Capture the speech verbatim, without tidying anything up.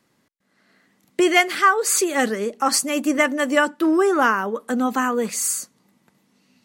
Bydd e'n haws i yrru os wnei di ddefnyddio dwy law yn ofalus.